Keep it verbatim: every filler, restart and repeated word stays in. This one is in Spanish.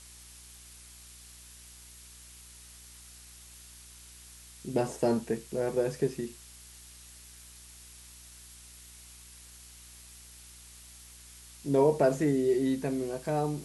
Bastante, la verdad es que sí. No, parce, y, y también acá